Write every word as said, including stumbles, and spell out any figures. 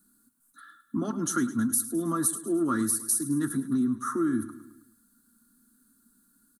Modern treatments almost always significantly improve